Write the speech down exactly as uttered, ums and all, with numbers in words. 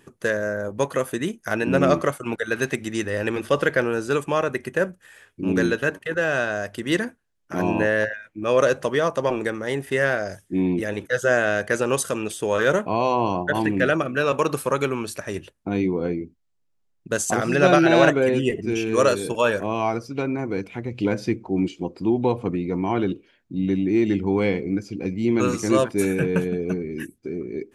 كنت آه، بقرا في دي عن ان انا امم. اقرا في المجلدات الجديده. يعني من فتره كانوا نزلوا في معرض الكتاب امم. مجلدات كده كبيره عن اه. آه، ما وراء الطبيعه، طبعا مجمعين فيها امم. يعني كذا كذا نسخه من الصغيره. اه. اه. نفس من. الكلام عاملينها برضه في الراجل المستحيل، ايوه، ايوه. بس على اساس عاملينها بقى بقى على انها ورق كبير بقت مش الورق اه الصغير. آه، على اساس بقى انها بقت حاجه كلاسيك ومش مطلوبه، فبيجمعوا لل للايه للهواة، الناس القديمه اللي كانت بالظبط. آه،